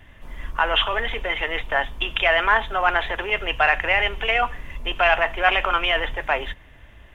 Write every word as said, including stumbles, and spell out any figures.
a los jóvenes y pensionistas, y que además no van a servir ni para crear empleo ni para reactivar la economía de este país.